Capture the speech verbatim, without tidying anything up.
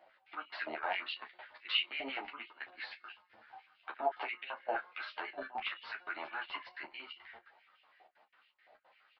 Сомневаемся, сочинение будет написано. Потому что ребята постоянно учатся понимать и ценить